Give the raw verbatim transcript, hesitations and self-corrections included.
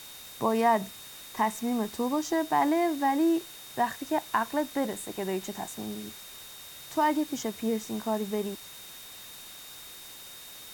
باید تصمیم تو باشه، بله، ولی وقتی که عقلت برسه که داری چه تصمیم میگیری. تو اگه پیش پیرسینگ کاری بری